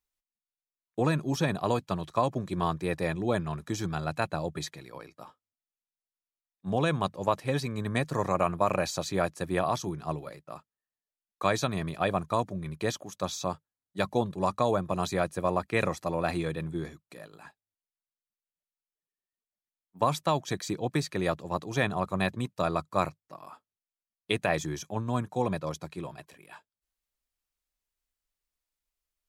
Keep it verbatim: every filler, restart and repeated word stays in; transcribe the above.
Olen usein aloittanut kaupunkimaantieteen luennon kysymällä tätä opiskelijoilta. Molemmat ovat Helsingin metroradan varressa sijaitsevia asuinalueita. Kaisaniemi aivan kaupungin keskustassa ja Kontula kauempana sijaitsevalla kerrostalolähiöiden vyöhykkeellä. Vastaukseksi opiskelijat ovat usein alkaneet mittailla karttaa. Etäisyys on noin kolmetoista kilometriä.